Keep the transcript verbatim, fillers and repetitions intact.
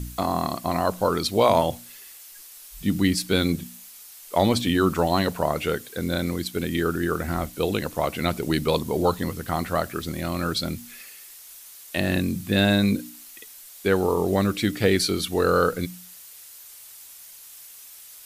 uh, on our part as well. We spend almost a year drawing a project, and then we spend a year to a year and a half building a project. Not that we build it, but working with the contractors and the owners. And and then there were one or two cases where an